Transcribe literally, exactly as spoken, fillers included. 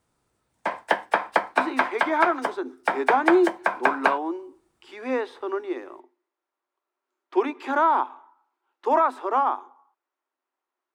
그래서 이 회개하라는 것은 대단히 놀라운 기회 선언이에요. 돌이켜라, 돌아서라.